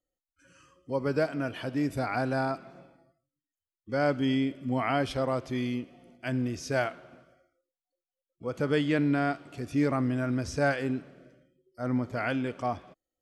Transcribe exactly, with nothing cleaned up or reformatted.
وبدأنا الحديث على باب معاشرة النساء، وتبينا كثيرا من المسائل المتعلقة